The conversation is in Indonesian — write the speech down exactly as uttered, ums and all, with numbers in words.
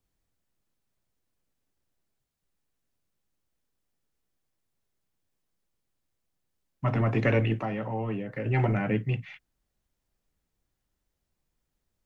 Matematika dan I P A ya. Oh ya, kayaknya menarik nih.